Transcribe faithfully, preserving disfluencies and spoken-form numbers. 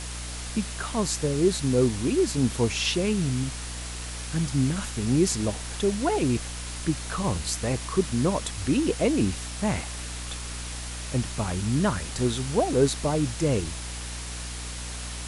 because there is no reason for shame, and nothing is locked away, because there could not be any theft, and by night as well as by day.